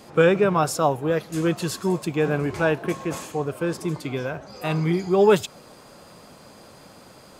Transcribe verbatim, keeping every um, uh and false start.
Berger and myself, we actually went to school together and we played cricket for the first team together, and we, we always